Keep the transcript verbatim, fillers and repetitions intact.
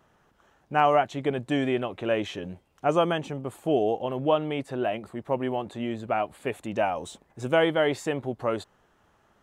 Now we're actually going to do the inoculation. As I mentioned before, on a one metre length, we probably want to use about fifty dowels. It's a very, very simple process.